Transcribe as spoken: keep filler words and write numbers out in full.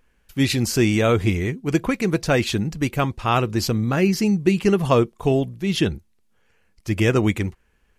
Vision C E O here with a quick invitation to become part of this amazing beacon of hope called Vision. Together we can